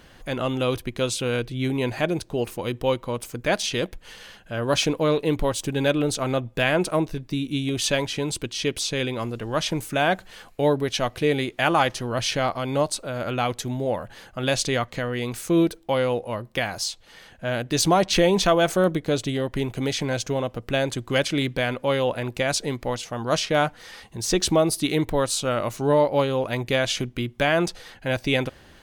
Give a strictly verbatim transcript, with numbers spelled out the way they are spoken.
and unload because uh, the union hadn't called for a boycott for that ship. Uh, Russian oil imports to the Netherlands are not banned under the E U sanctions, but ships sailing under the Russian flag or which are clearly allied to Russia are not uh, allowed to moor, unless they are carrying food, oil or gas. Uh, this might change, however, because the European Commission has drawn up a plan to gradually ban oil and gas imports from Russia. In six months, the imports uh, of raw oil and gas should be banned, and at the end